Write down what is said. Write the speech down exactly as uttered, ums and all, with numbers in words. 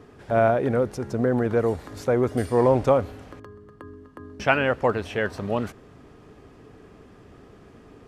Uh, you know, it's, it's a memory that'll stay with me for a long time. Shannon Airport has shared some wonderful